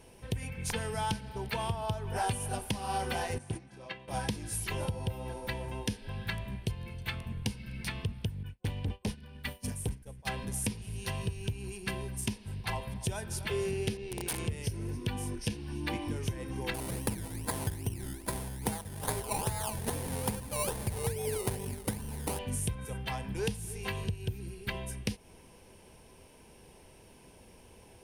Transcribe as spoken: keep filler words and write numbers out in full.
Picture on the wall, Rastafari sit up on his throne. Just sit up on the seat of judgment with the red gold. Sit up on the seat.